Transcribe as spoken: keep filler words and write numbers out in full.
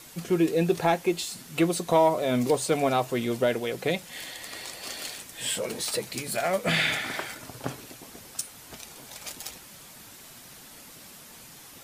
included in the package, give us a call and we'll send one out for you right away, okay? So let's take these out.